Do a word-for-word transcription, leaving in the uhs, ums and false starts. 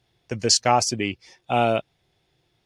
the viscosity. Uh,